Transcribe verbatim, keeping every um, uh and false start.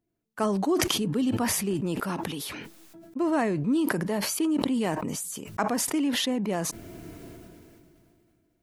Колготки были последней каплей. Бывают дни, когда все неприятности, опостылевшие обязанности,